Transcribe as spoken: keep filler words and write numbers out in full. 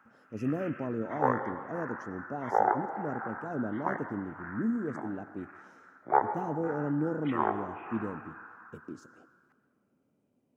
Ja se näin paljon aiheutunut ajatuksia mun päässä, että nyt kun mä rupean käymään näitäkin niin kuin lyhyesti läpi, niin tää voi olla normaalia pidempi episodi.